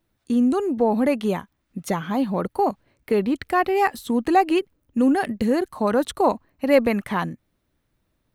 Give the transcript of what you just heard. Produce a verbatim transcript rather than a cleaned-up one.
ᱤᱧ ᱫᱩᱧ ᱵᱚᱲᱦᱮ ᱜᱮᱭᱟ ᱡᱟᱦᱟᱸᱭ ᱦᱚᱲ ᱠᱚ ᱠᱨᱮᱰᱤᱴ ᱠᱟᱨᱰ ᱨᱮᱭᱟᱜ ᱥᱩᱫᱽ ᱞᱟᱹᱜᱤᱫ ᱱᱩᱱᱟᱹᱜ ᱰᱷᱮᱨ ᱠᱷᱚᱨᱚᱪ ᱠᱚ ᱨᱮᱵᱮᱱ ᱠᱷᱟᱱ ᱾